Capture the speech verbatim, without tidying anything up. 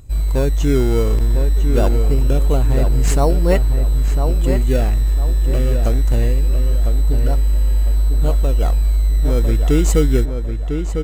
có chiều rộng khung đất là hai mươi sáu mét, chiều dài đây là tổng thể tổng khung đất rất là rộng. Và vị trí xây dựng và vị trí xây